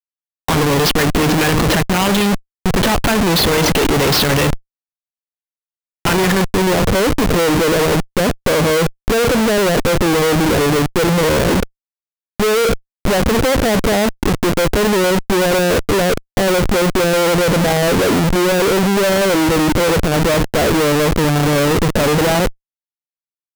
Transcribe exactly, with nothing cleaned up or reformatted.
On the latest breakthroughs in medical technology, with the top five news stories to get your day started. I'm your host, Danielle Post, with the guest co-host, Welcome to the Networking World and Editor, Jim Holland. Welcome to our podcast. If you're first on here, you want to let our listeners know a little bit about what you do on India and maybe some of the projects that you're working on or excited about?